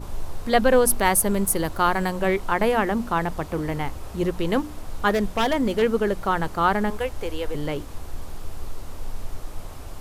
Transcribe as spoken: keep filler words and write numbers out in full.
பிளெபரோஸ்பாசமின் சில காரணங்கள் அடையாளம் காணப்பட்டுள்ளன, இருப்பினும் அதன் பல நிகழ்வுகளுக்கான காரணங்கள் தெரியவில்லை.